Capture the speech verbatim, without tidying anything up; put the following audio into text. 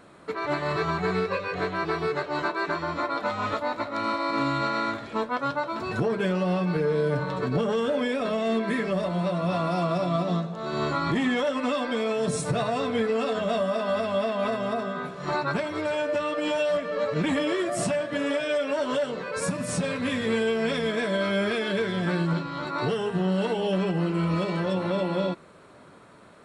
Vodila me moja mila i ona me ostavila, ne gledam joj lice bijelo, srce nije ovoljelo.